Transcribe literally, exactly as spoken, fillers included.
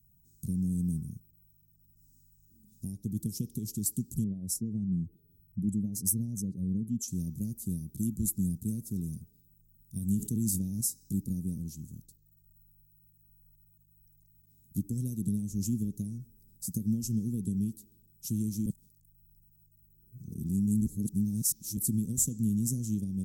pre moje meno. A ako by to všetko ešte stupňoval slovami, budú vás zrádzať aj rodičia, bratia, príbuzní a priatelia a niektorí z vás pripravia o život. Pri pohľade do nášho života si tak môžeme uvedomiť, že je život. My osobne nezažívame